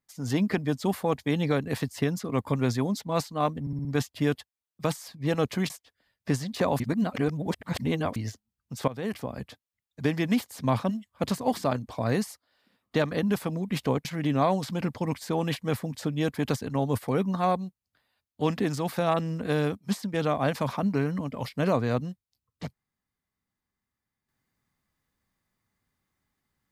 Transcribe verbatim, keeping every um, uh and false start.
sinken, wird sofort weniger in Effizienz- oder Konversionsmaßnahmen investiert. Was wir natürlich, wir sind ja auf irgendwo angewiesen, und zwar weltweit. Wenn wir nichts machen, hat das auch seinen Preis, der am Ende vermutlich deutlich, weil die Nahrungsmittelproduktion nicht mehr funktioniert, wird das enorme Folgen haben. Und insofern äh, müssen wir da einfach handeln und auch schneller werden.